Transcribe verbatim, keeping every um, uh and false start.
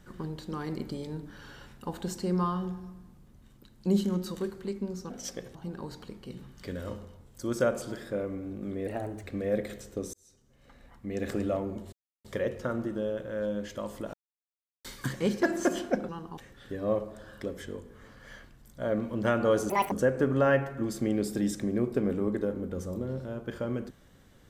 und neuen Ideen auf das Thema nicht nur zurückblicken, sondern auch in Ausblick gehen. Genau. Zusätzlich, ähm, wir haben gemerkt, dass wir ein bisschen lang geredet haben in der äh, Staffel. Echt jetzt? Ja, ich glaube schon. Ähm, und haben uns ein Konzept überlegt, plus minus dreißig Minuten. Wir schauen, ob wir das hinbekommen.